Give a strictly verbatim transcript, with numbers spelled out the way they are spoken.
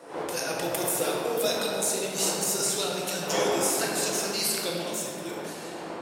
À propos de ça, on va commencer l'émission de ce soir avec un duo de saxophonistes comme on sait.